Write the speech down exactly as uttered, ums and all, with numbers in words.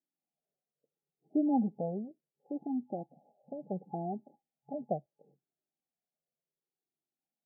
Chemin de Paille, soixante-quatre, cent trente, Contact.